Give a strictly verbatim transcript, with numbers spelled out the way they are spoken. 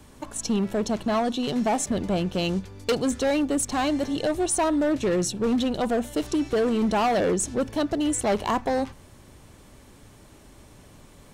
team for technology investment banking. It was during this time that he oversaw mergers ranging over fifty billion dollars with companies like Apple,